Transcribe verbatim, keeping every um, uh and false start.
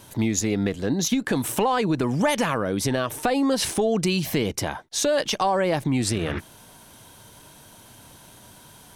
Museum Midlands, you can fly with the red arrows in our famous four D theatre. Search R A F Museum.